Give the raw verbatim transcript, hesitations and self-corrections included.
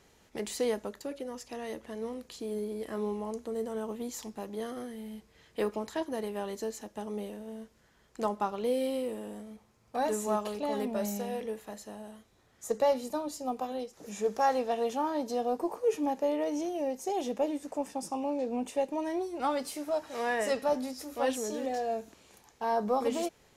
Mais tu sais, il n'y a pas que toi qui est dans ce cas-là, il y a plein de monde qui, à un moment donné dans leur vie, ils sont pas bien. Et, et au contraire, d'aller vers les autres, ça permet euh, d'en parler, euh, ouais, de voir qu'on n'est pas mais... seul face à... C'est pas évident aussi d'en parler. Je veux pas aller vers les gens et dire « Coucou, je m'appelle Elodie, euh, tu sais, j'ai pas du tout confiance en moi, mais bon, tu vas être mon amie. » Non, mais tu vois, ouais. c'est pas du tout facile ouais, euh, à aborder. Juste...